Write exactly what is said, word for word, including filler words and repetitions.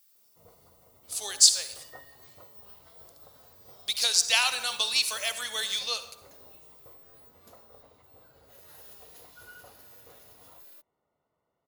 for its faith. Because doubt and unbelief are everywhere you look.